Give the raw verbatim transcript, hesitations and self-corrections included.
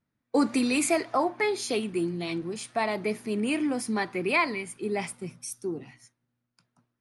Utiliza el Open Shading Language para definir los materiales y las texturas.